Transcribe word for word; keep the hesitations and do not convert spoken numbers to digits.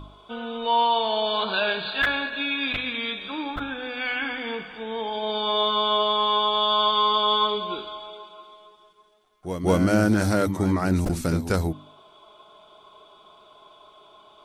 وما نهاكم عنه فانتهوا